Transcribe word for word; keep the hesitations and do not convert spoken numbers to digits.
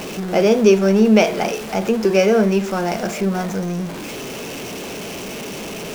mm. but then they've only met like I think together only for like a few months only.